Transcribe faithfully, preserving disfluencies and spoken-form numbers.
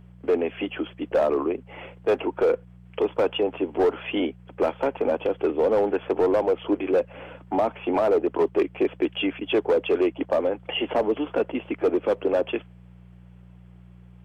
beneficiu spitalului, pentru că toți pacienții vor fi plasați în această zonă unde se vor lua măsurile maximale de protecție specifice cu acele echipamente și s-a văzut statistică, de fapt, în acest